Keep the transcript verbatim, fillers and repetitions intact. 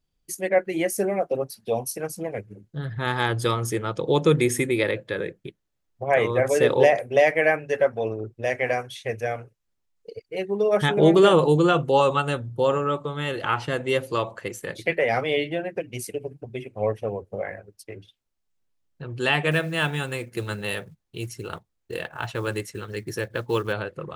Peacemaker তো ইয়ে ছিল না, তোর হচ্ছে জন সিনা ছিল নাকি? হ্যাঁ হ্যাঁ, জন সিনা তো, ও তো ডিসিরই ক্যারেক্টার আর কি। তো ভাই তারপরে হচ্ছে যে ও, ব্ল্যাক ব্ল্যাক অ্যাডাম যেটা বল, ব্ল্যাক অ্যাডাম, সেজাম, এ- এগুলো হ্যাঁ আসলে মানে ওগুলা, তোর, ওগুলা ব- মানে বড় রকমের আশা দিয়ে ফ্লপ খাইছে আর কি। সেটাই আমি এই জন্যই তো ডিসির উপর খুব বেশি ভরসা করতে পারি না, বুঝছিস? ব্ল্যাক অ্যাডাম নিয়ে আমি অনেক মানে ই ছিলাম, যে আশাবাদী ছিলাম যে কিছু একটা করবে হয়তো।